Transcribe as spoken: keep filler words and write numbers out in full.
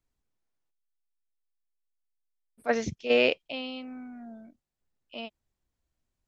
Pues es que en, en,